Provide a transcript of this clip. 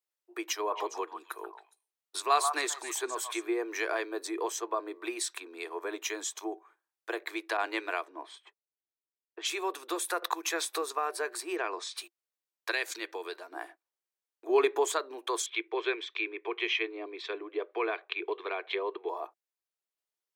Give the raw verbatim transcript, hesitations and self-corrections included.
bičov a podvodníkov. Z vlastnej skúsenosti viem, že aj medzi osobami blízkymi jeho veličenstvu prekvitá nemravnosť. Život v dostatku často zvádza k zhýralosti. Trefne povedané. Kvôli posadnutosti pozemskými potešeniami sa ľudia poľahky odvrátia od Boha.